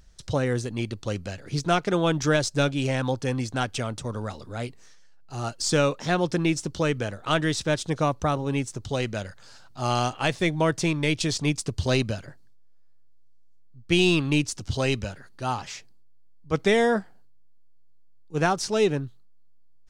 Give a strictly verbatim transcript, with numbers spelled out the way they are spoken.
players that need to play better. He's not going to undress Dougie Hamilton. He's not John Tortorella, right? Uh, so Hamilton needs to play better. Andrei Svechnikov probably needs to play better. Uh, I think Martin Necas needs to play better. Bean needs to play better. Gosh. But they're, without Slavin,